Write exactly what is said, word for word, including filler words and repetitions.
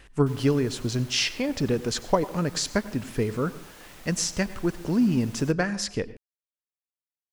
Virgilius was enchanted at this quite unexpected favor, and stepped with glee into the basket.